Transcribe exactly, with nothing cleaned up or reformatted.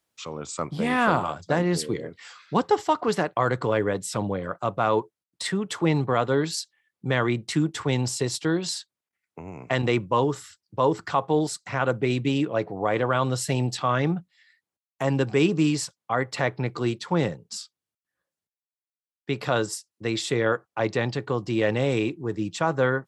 or something. Yeah, that is period. Weird. What the fuck was that article I read somewhere about two twin brothers married two twin sisters, mm. and they both both couples had a baby like right around the same time, and the babies are technically twins because they share identical D N A with each other,